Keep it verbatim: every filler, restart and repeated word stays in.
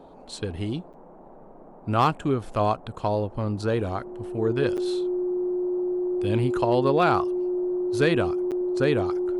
said he, not to have thought to call upon Zadok before this. Then he called aloud, Zadok, Zadok.